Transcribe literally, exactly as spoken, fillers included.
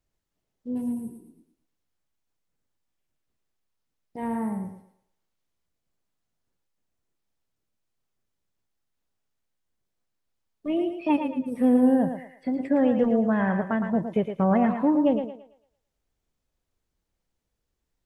อืมใช่ไม่แพงเธอฉันเคยดูมาประมาณหกเจ็ดร้อยอะห้องใหญ่